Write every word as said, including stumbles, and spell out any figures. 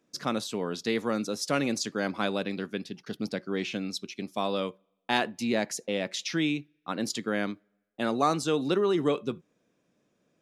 connoisseurs. Dave runs a stunning Instagram highlighting their vintage Christmas decorations, which you can follow at D X A X Tree on Instagram. And Alonzo literally wrote the